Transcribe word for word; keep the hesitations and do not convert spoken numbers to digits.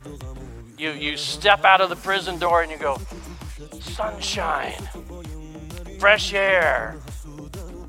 You, you step out of the prison door and you go, sunshine, fresh air,